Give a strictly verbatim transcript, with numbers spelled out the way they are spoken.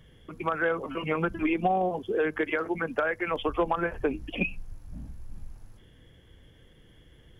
última reunión que tuvimos, eh, quería argumentar que nosotros más le